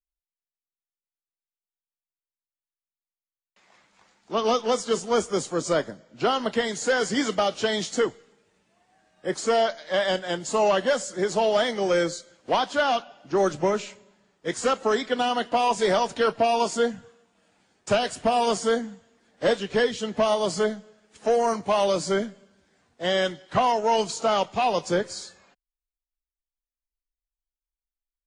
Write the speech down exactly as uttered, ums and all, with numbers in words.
Let, let, let's just list this for a second. John McCain says he's about change too. Except, and, and so I guess his whole angle is, watch out, George Bush, except for economic policy, health care policy, tax policy, education policy, foreign policy, and Karl Rove-style politics,